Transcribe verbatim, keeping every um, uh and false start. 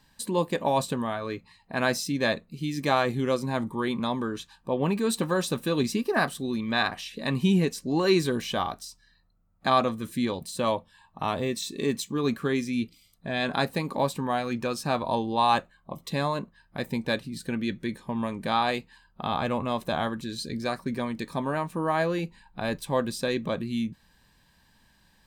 look at Austin Riley, and I see that he's a guy who doesn't have great numbers, but when he goes to verse the Phillies, he can absolutely mash, and he hits laser shots out of the field. So uh, it's it's really crazy, and I think Austin Riley does have a lot of talent. I think that he's going to be a big home run guy. Uh, I don't know if the average is exactly going to come around for Riley. Uh, it's hard to say, but he